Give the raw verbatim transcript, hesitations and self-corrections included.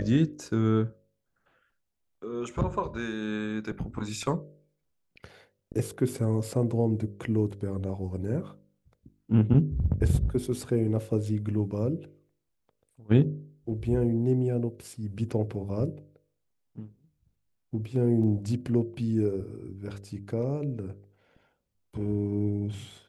Dites, euh, Euh, je peux avoir des, des propositions? Est-ce que c'est un syndrome de Claude Bernard Horner? mhm, Est-ce que ce serait une aphasie globale oui, ou bien une hémianopsie bitemporale mhm, ou bien une diplopie euh, verticale? Euh,